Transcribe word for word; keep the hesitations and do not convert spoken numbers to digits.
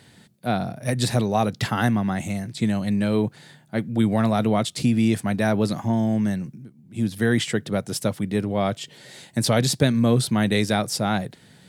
uh, I just had a lot of time on my hands, you know, and no, I, we weren't allowed to watch T V if my dad wasn't home, and he was very strict about the stuff we did watch. And so I just spent most of my days outside.